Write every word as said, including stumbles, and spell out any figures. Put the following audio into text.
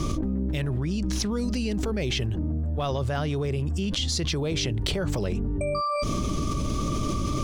and read through the information while evaluating each situation carefully.